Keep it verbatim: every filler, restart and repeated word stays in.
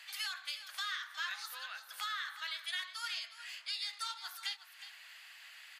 Четвертый, два по русскому, два по литературе и не допуск.